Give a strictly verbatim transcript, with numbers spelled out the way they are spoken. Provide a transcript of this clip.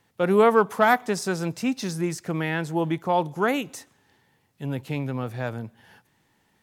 But whoever practices and teaches these commands will be called great in the kingdom of heaven.